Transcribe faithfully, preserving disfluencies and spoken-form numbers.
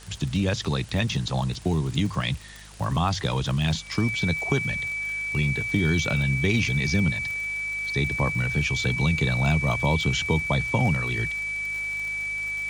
to de-escalate tensions along its border with Ukraine, where Moscow has amassed troops and equipment, leading to fears an invasion is imminent. State Department officials say Blinken and Lavrov also spoke by phone earlier.